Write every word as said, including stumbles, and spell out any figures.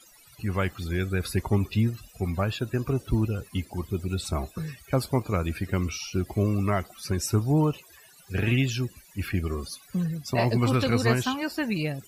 que o vai cozer deve ser contido com baixa temperatura e curta duração. Caso contrário, ficamos com um naco sem sabor, rijo e fibroso. Uhum. São algumas das razões. A curta duração eu sabia.